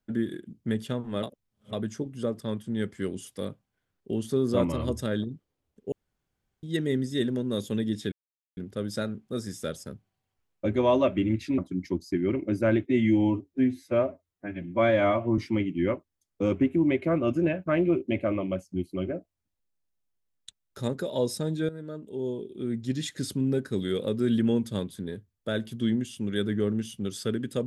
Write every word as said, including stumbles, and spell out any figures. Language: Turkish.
bir mekan var. Abi çok güzel tantuni yapıyor usta. O usta da zaten Tamam. Hataylı. O yemeğimizi yiyelim ondan sonra geçelim. Tabii sen nasıl istersen. Aga valla benim için tantuni çok seviyorum. Özellikle yoğurtluysa hani bayağı hoşuma gidiyor. Ee, peki bu mekanın adı ne? Hangi mekandan bahsediyorsun aga? Kanka Alsancak'ın hemen o e, giriş kısmında kalıyor. Adı Limon Tantuni. Belki duymuşsundur ya da görmüşsündür. Sarı bir